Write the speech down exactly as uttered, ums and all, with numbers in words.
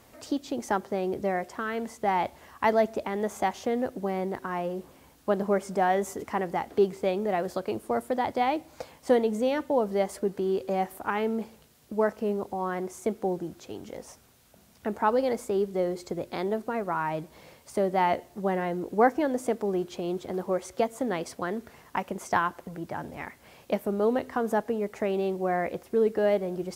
Teaching something, there are times that I like to end the session when I, when the horse does kind of that big thing that I was looking for for that day. So an example of this would be if I'm working on simple lead changes. I'm probably going to save those to the end of my ride so that when I'm working on the simple lead change and the horse gets a nice one, I can stop and be done there. If a moment comes up in your training where it's really good and you just